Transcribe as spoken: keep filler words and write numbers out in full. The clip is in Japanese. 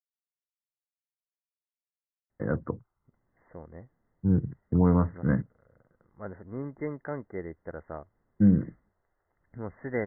だと。そうね。うん、思いますね。まあ、人間関係で言ったらさ、うん。もうすで